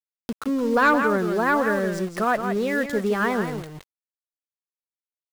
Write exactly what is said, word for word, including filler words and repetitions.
He grew louder and louder as he got near to the island.